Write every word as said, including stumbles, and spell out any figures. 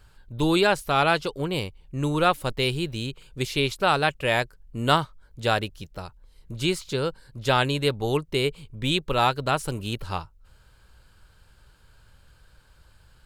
दो ज्हार सतारां च, उ'नें नूरा फतेही दी विशेशता आह्‌ला ट्रैक ‘नाह’ जारी कीता, जिस च जानी दे बोल ते बी प्राक दा संगीत हा।